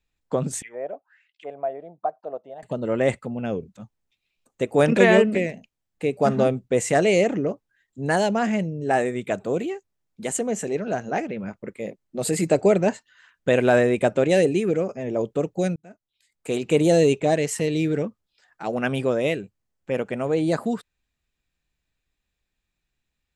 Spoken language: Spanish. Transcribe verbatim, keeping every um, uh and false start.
considero que el mayor impacto lo tienes cuando lo lees como un adulto. Te cuento Realmente. yo que, que cuando Ajá. empecé a leerlo, nada más en la dedicatoria, ya se me salieron las lágrimas, porque no sé si te acuerdas, pero la dedicatoria del libro, el autor cuenta que él quería dedicar ese libro a un amigo de él, pero que no veía justo